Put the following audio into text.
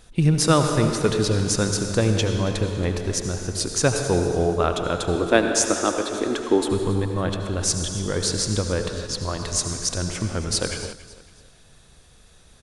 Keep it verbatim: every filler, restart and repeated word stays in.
He himself thinks that his own sense of danger might have made this method successful, or that, at all events, the habit of intercourse with women might have lessened neurosis and diverted his mind to some extent from homosexual